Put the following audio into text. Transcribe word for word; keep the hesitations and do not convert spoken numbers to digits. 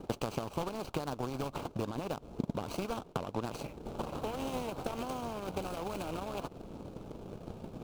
Estos son jóvenes que han acudido de manera masiva a vacunarse. Hoy estamos de enhorabuena, ¿no?